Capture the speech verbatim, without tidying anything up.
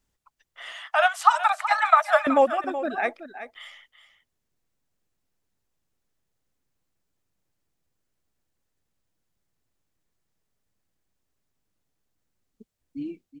انا مش هقدر اتكلم عشان الموضوع ده في الاكل.